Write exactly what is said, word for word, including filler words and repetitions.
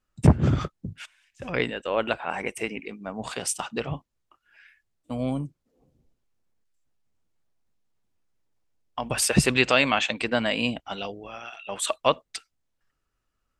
ثواني ادور لك على حاجة تاني لإما مخي يستحضرها. نون. اه بس احسب لي تايم، عشان كده انا ايه، لو لو سقطت